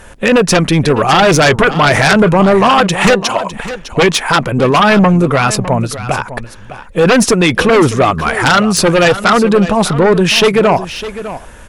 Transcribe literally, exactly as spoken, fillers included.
In attempting to rise, I put my hand upon a large hedgehog, which happened to lie among the grass upon its back. It instantly closed round my hand, so that I found it impossible to shake it off.